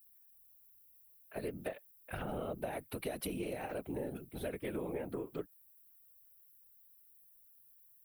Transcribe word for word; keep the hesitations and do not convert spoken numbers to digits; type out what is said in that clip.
अरे बै, हाँ बैग तो क्या चाहिए यार, अपने लड़के लोग हैं दो तो।